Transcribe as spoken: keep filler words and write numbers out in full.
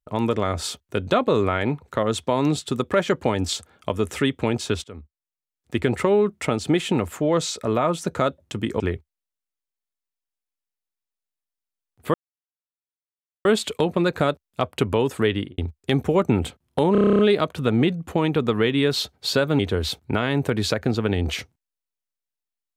on the glass. The double line corresponds to the pressure points of the three-point system. The controlled transmission of force allows the cut to be open. First, open the cut up to both radii. Important, only up to the midpoint of the radius, seven meters, nine thirty-seconds of an inch.